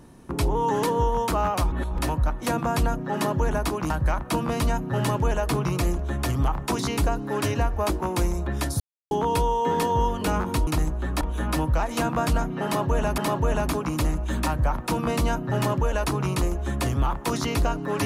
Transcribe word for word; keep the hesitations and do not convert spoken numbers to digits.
Oh baba moka yambana umabwela kuli akakumenya umabwela kuline ima ushika kulila kwako we oh na ine moka yambana umabwela kumabwela kuline akakumenya umabwela kuline ima ushika